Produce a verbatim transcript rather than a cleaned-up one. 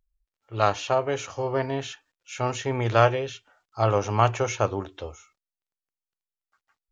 Las aves jóvenes son similares a los machos adultos.